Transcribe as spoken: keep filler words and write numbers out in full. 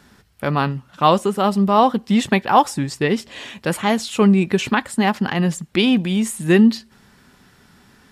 wenn man raus ist aus dem Bauch, die schmeckt auch süßlich. Das heißt, schon die Geschmacksnerven eines Babys sind